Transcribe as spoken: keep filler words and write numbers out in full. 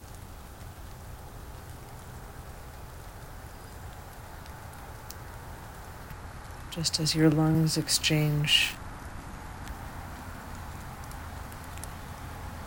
Just as your lungs exchange